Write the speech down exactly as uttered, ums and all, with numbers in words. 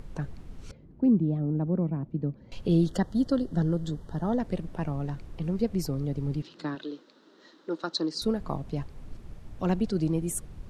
Quindi è un lavoro rapido e i capitoli vanno giù parola per parola e non vi è bisogno di modificarli. Non faccio nessuna copia. Ho l'abitudine di